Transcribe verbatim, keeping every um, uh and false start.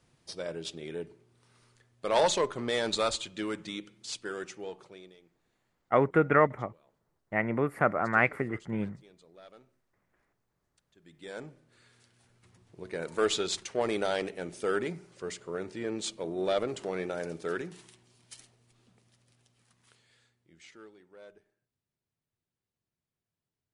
that is needed, but also commands us to do a deep spiritual cleaning. أو تضربها. يعني بص هبقى معاك في الاثنين. To begin, look at verses twenty-nine and thirty. First Corinthians eleven, twenty-nine and thirty. You've surely read